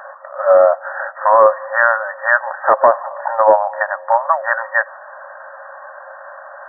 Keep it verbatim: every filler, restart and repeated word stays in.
сол жердің сапасын түсініп алу керек болды. Елуге